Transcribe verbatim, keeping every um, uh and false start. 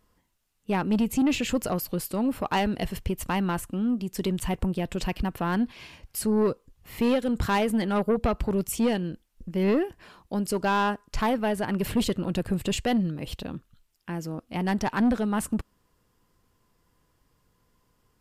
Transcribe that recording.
Ja, medizinische Schutzausrüstung, vor allem F F P zwei Masken, die zu dem Zeitpunkt ja total knapp waren, zu fairen Preisen in Europa produzieren will und sogar teilweise an Geflüchtetenunterkünfte spenden möchte. Also er nannte andere Masken